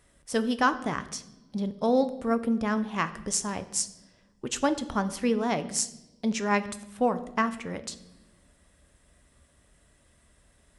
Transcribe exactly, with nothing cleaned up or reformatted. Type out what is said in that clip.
So he got that, and an old broken-down hack besides, which went upon three legs, and dragged the fourth after it.